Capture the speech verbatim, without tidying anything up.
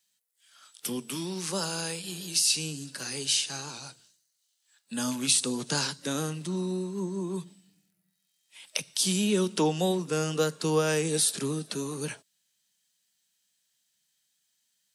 Tudo vai se encaixar. Não estou tardando. É que eu tô moldando a tua estrutura.